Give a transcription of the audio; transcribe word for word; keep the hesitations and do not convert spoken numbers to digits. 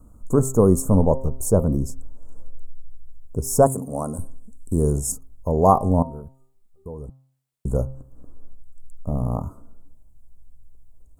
First story is from about the seventies. The second one is a lot longer ago than the uh,